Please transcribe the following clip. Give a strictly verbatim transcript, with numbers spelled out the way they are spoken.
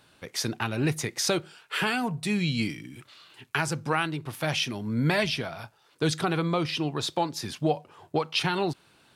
and analytics. So how do you, as a branding professional, measure those kind of emotional responses? What what channels